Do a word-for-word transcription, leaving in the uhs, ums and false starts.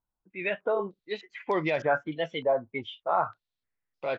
Pivetão, e se a gente for viajar assim nessa idade que a gente tá, pra